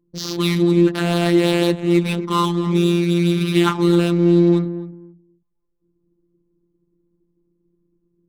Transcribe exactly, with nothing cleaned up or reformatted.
الآيات لقوم يعلمون.